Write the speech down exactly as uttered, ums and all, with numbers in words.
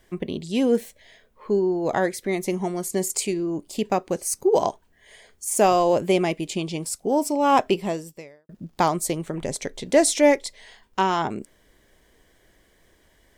accompanied youth who are experiencing homelessness to keep up with school. So they might be changing schools a lot because they're bouncing from district to district. Um,